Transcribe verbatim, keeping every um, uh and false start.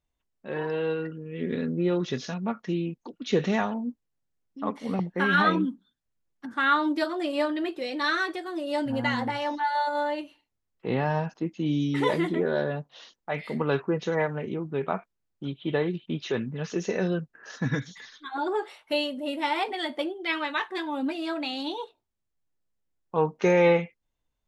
Ờ, người yêu chuyển sang Bắc thì cũng chuyển theo, nó cũng là một cái hay. Không, không, chưa có người yêu nên mới chuyển đó, chứ có người yêu thì người ta ở À, đây ông ơi. thế à, thế thì anh nghĩ là anh có một lời khuyên cho em là yêu người Bắc, thì khi đấy khi chuyển thì nó sẽ dễ hơn. Ừ, thì thì thế nên là tính ra ngoài Bắc thêm rồi mới yêu nè. Ok,